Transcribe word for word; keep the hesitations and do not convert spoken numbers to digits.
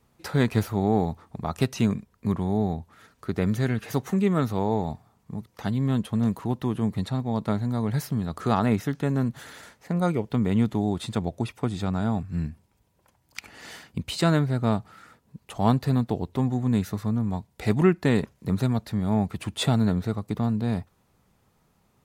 터에 계속 마케팅으로 그 냄새를 계속 풍기면서 뭐 다니면 저는 그것도 좀 괜찮을 것 같다는 생각을 했습니다. 그 안에 있을 때는 생각이 없던 메뉴도 진짜 먹고 싶어지잖아요. 음. 이 피자 냄새가 저한테는 또 어떤 부분에 있어서는 막 배부를 때 냄새 맡으면 좋지 않은 냄새 같기도 한데